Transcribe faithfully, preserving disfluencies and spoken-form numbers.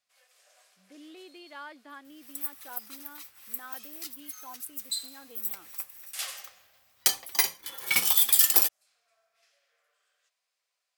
दिल्ली दी राजधानी दियां चाबियां नादेर गी सौंपी दित्तियां गेइयां।